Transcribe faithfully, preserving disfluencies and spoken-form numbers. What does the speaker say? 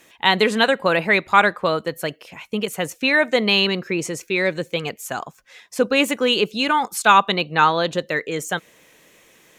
And there's another quote, a Harry Potter quote that's like, I think it says, fear of the name increases fear of the thing itself. So basically, if you don't stop and acknowledge that there is something